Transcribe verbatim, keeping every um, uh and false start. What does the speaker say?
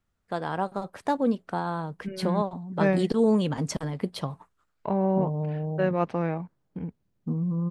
그러니까 나라가 크다 보니까, 음, 그쵸? 막 네. 이동이 많잖아요. 그쵸? 어, 네, 어, 맞아요. 음, 음.